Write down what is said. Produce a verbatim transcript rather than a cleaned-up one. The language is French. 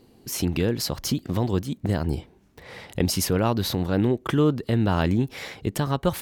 single sorti vendredi dernier. M C Solar, de son vrai nom Claude Mbarali, est un rappeur